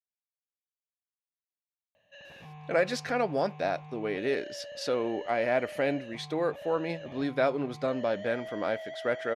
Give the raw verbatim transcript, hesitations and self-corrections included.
And I just kind of want that the way it is. So I had a friend restore it for me. I believe that one was done by Ben from iFix Retro.